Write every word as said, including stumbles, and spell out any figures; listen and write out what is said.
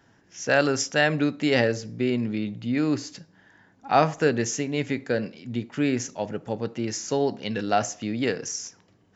seller's stamp duty has been reduced after the significant decrease of the properties sold in the last few years